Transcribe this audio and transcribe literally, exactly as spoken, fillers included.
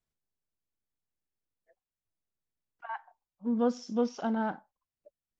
بص بص انا